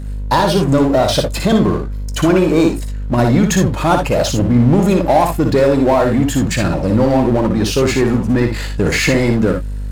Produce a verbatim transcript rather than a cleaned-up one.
As of no, uh, September twenty-eighth, my YouTube podcast will be moving off the Daily Wire YouTube channel. They no longer want to be associated with me. They're ashamed. They're